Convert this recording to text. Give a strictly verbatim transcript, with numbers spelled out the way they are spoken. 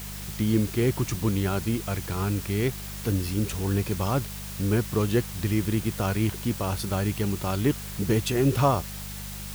Team के कुछ बुनियादी अरकान के तंजीम छोड़ने के बाद मैं प्रोजेक्ट डिलीवरी की तारीख की पासदारी के मुतालिक बेचैन था।